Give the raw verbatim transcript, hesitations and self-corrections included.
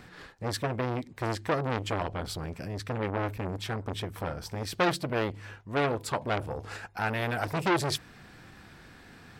And he's going to be, because he's got a new job or something, and he's going to be working in the Championship first. And he's supposed to be real top level. And in, I think it was his